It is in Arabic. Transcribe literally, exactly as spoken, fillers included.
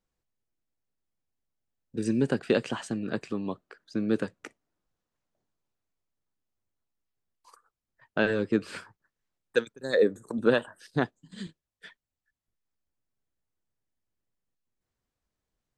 بذمتك في اكل احسن من اكل امك؟ بذمتك؟ ايوه كده. انت بتراقب، خد بالك.